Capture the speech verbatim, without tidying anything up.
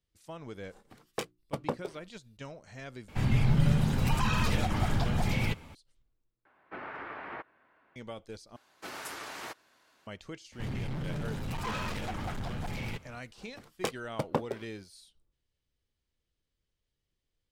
fun with it, but because I just don't have a about this on my Twitch stream and I can't figure out what it is